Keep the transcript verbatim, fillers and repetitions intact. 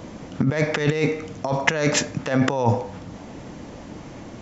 Backpedic, Optrex, Tempo.